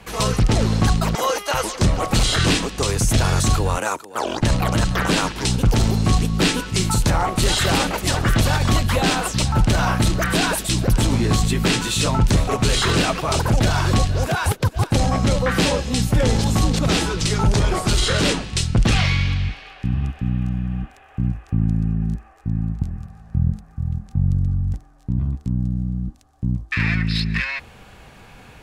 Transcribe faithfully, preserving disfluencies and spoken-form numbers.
To jest stara szkoła rapu. Idź tam, gdzie tak, tak jak gaz. Tak, tak, czujesz dziewięćdziesiąty dobrego rapa. Tak, tak, południowo-wschodni styl. Posłuchaj Z G U R Z L.